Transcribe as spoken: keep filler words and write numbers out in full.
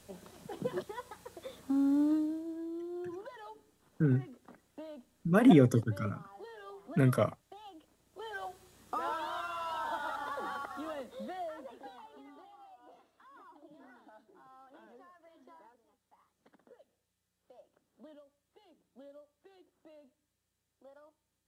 うん。マリオとかかな。なんか、